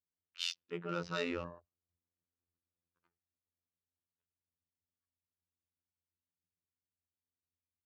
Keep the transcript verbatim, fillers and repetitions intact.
知ってくださいよ。